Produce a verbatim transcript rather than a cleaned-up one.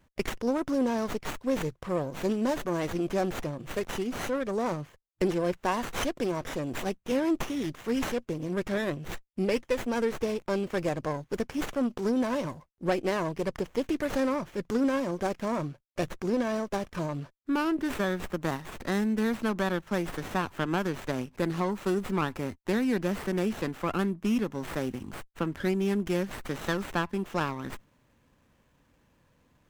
Explore Blue Nile's exquisite pearls and mesmerizing gemstones that she's sure to love. Enjoy fast shipping options like guaranteed free shipping and returns. Make this Mother's Day unforgettable with a piece from Blue Nile. Right now, get up to fifty percent off at Blue Nile dot com. That's Blue Nile dot com. Mom deserves the best, and there's no better place to shop for Mother's Day than Whole Foods Market. They're your destination for unbeatable savings, from premium gifts to show-stopping flowers.